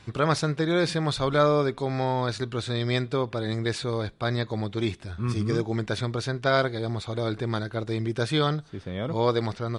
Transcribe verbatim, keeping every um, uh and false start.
En programas anteriores hemos hablado de cómo es el procedimiento para el ingreso a España como turista. Uh-huh. Sí, qué documentación presentar, que habíamos hablado del tema de la carta de invitación. Sí, señor. O demostrando